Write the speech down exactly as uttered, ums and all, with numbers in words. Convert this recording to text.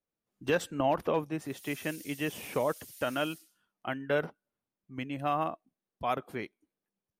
Just north of this station is a short tunnel under Minnehaha Parkway.